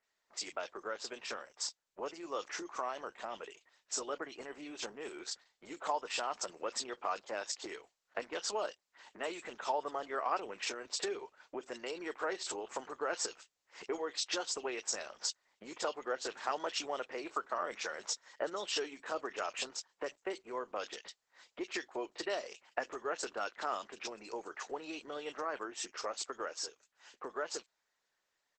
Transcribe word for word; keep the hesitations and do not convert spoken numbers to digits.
To you by Progressive Insurance. Whether you love true crime or comedy, celebrity interviews or news, you call the shots on what's in your podcast queue. And guess what? Now you can call them on your auto insurance too, with the Name Your Price tool from Progressive. It works just the way it sounds. You tell Progressive how much you want to pay for car insurance, and they'll show you coverage options that fit your budget. Get your quote today at Progressive dot com to join the over twenty-eight million drivers who trust Progressive. Progressive.